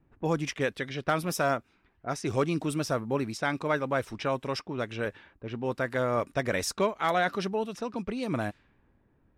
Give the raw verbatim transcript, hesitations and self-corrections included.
pohodičke, takže tam sme sa asi hodinku sme sa boli vysánkovať, lebo aj fučalo trošku, takže, takže bolo tak, tak resko, ale akože bolo to celkom príjemné.